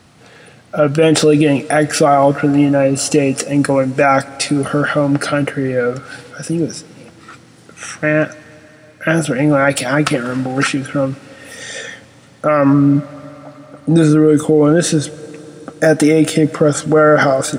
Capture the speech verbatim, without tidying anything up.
eventually getting exiled from the United States and going back to her home country of, I think it was France, France or England. I can't, I can't remember where she was from. Um, this is a really cool one. This is at the A K Press warehouse